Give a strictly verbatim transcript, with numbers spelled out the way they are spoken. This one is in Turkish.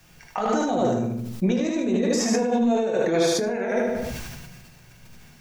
adım adım, milim milim size bunları göstererek